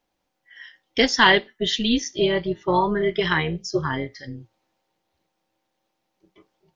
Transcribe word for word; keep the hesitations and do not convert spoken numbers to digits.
Deshalb beschließt er, die Formel geheim zu halten.